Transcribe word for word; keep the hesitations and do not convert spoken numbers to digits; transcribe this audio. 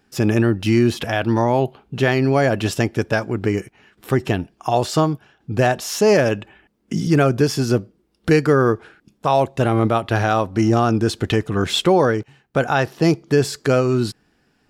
and introduced Admiral Janeway. I just think that that would be freaking awesome. That said, you know, this is a bigger thought that I'm about to have beyond this particular story, but I think this goes